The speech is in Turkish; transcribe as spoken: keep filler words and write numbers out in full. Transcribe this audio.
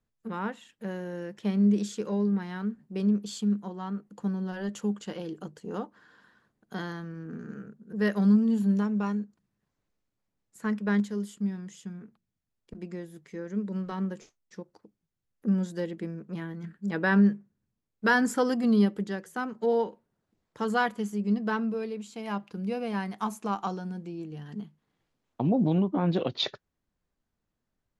var. Eee, kendi işi olmayan, benim işim olan konulara çokça el atıyor. Em, ve onun yüzünden ben sanki ben çalışmıyormuşum gibi gözüküyorum. Bundan da çok muzdaribim yani. Ya ben ben salı günü yapacaksam o pazartesi günü ben böyle bir şey yaptım diyor ve yani asla alanı değil yani. Ama bunu bence açık